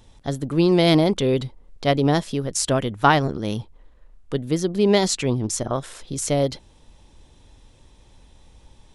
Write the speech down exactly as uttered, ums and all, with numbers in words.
As the green man entered, Daddy Matthew had started violently, but visibly mastering himself, he said,